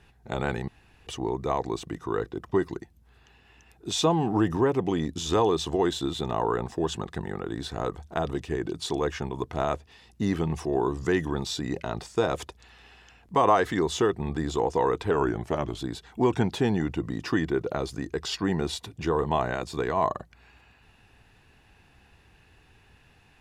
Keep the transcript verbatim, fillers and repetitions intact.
and any mistakes will doubtless be corrected quickly. Some regrettably zealous voices in our enforcement communities have advocated selection of the path even for vagrancy and theft, but I feel certain these authoritarian fantasies will continue to be treated as the extremist jeremiads they are.